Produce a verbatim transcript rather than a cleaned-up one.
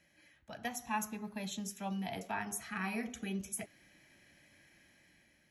But this past paper questions from the Advanced Higher twenty-six